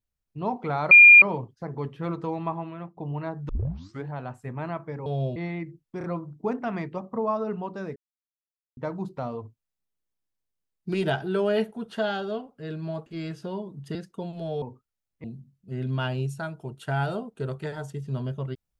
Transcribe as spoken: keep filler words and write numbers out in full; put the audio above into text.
No, claro, sancocho lo tomo más o menos como unas dos veces a la semana, pero, eh, pero cuéntame, ¿tú has probado el mote de... ¿Te ha gustado? Mira, lo he escuchado, el mote eso sí es como el maíz sancochado, creo que es así, si no me corrijo.